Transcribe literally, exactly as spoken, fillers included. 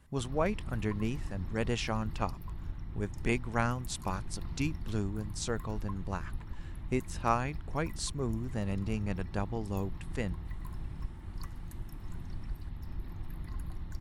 was white underneath and reddish on top, with big round spots of deep blue encircled in black, its hide quite smooth and ending in a double-lobed fin.